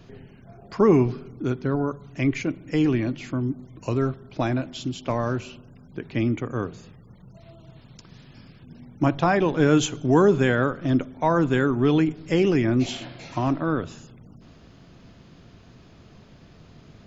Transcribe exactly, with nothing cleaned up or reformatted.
prove that there were ancient aliens from other planets and stars that came to Earth. My title is, Were There and Are There Really Aliens on Earth?